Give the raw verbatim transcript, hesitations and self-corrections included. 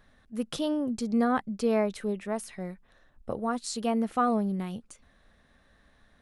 The king did not dare to address her, but watched again the following night.